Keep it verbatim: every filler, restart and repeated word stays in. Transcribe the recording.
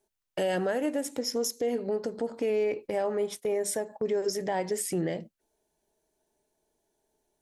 É, a maioria das pessoas pergunta porque realmente tem essa curiosidade assim, né?